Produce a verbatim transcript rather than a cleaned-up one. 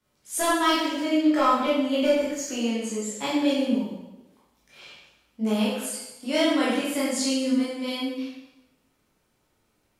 Some might even encounter near death experiences, and many more. Next, you are a multisensory human when